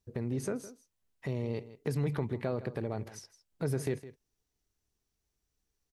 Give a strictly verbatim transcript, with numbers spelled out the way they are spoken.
independizas, eh, es muy complicado que te levantes. Es decir,